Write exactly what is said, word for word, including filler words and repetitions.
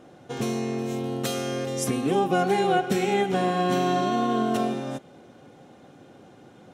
Senhor, valeu a pena.